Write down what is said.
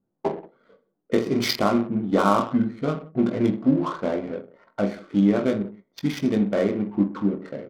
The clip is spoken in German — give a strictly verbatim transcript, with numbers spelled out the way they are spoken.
Es entstanden Jahrbücher und eine Buchreihe als Fähren zwischen den beiden Kulturkreisen.